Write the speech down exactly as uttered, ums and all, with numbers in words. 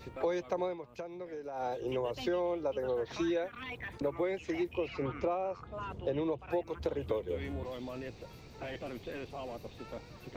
Hoy estamos demostrando que la innovación, la tecnología no pueden seguir concentradas en unos pocos territorios.